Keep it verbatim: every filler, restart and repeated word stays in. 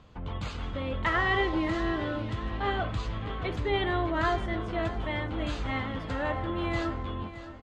Made out of you. Oh, it's been a while since your family has heard from you.